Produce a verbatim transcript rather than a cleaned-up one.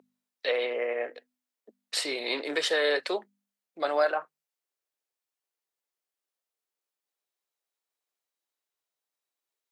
E, sì, in- invece tu, Manuela?